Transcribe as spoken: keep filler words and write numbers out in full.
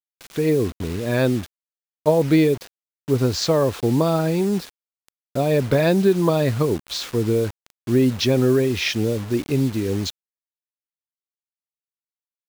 failed me, and, albeit with a sorrowful mind, I abandoned my hopes for the regeneration of the Indians.